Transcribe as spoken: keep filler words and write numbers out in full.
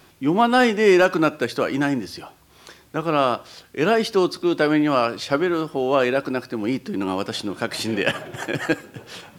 読まないで偉くなった人はいないんですよ。だから偉い人を作るためには喋る方は偉くなくてもいいというのが私の確信で